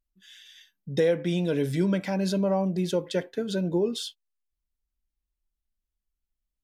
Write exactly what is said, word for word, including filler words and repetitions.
there being a review mechanism around these objectives and goals?